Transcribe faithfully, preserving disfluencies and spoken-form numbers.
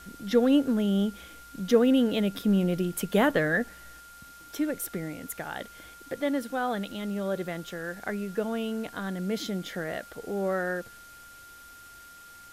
jointly joining in a community together to experience God. But then as well, an annual adventure. Are you going on a mission trip, or